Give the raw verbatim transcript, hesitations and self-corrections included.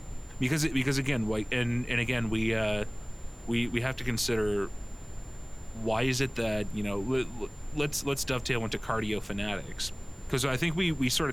because it, because again, like, and and again, we uh, we we have to consider why is it that, you know, let's let's dovetail into cardio fanatics, because I think we we sort of